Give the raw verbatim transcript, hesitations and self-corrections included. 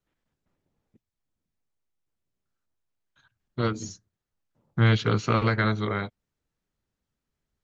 بس. ماشي، أسألك على سؤال.